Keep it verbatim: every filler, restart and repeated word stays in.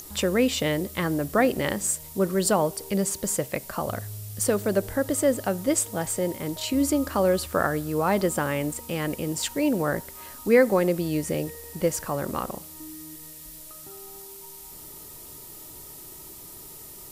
saturation and the brightness would result in a specific color. So for the purposes of this lesson and choosing colors for our U I designs and in screen work, we are going to be using this color model.